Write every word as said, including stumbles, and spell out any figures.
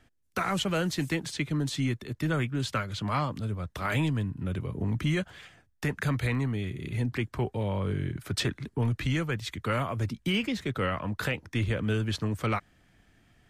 der har jo så været en tendens til, kan man sige, at, at det der jo ikke blevet snakket så meget om, når det var drenge, men når det var unge piger, den kampagne med henblik på at øh, fortælle unge piger, hvad de skal gøre, og hvad de ikke skal gøre omkring det her med, hvis nogen forlanger